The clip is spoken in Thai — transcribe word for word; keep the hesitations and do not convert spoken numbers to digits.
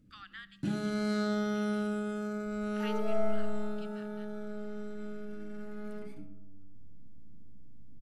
ก่อนหน้านี้ใครจะไม่รู้ล่ะคิดแบบนั้น